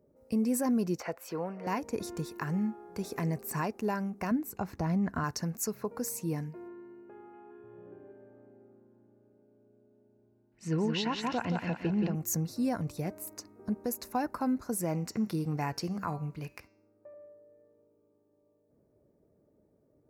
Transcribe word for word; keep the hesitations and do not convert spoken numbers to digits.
In dieser Meditation leite ich dich an, dich eine Zeit lang ganz auf deinen Atem zu fokussieren. So, so schaffst du eine, eine Verbindung, Verbindung zum Hier und Jetzt und bist vollkommen präsent im gegenwärtigen Augenblick.